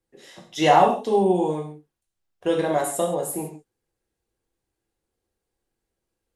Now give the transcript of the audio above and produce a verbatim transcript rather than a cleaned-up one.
De autoprogramação, assim?